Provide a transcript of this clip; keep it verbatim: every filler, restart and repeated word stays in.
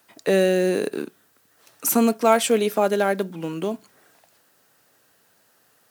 Ee, sanıklar şöyle ifadelerde bulundu.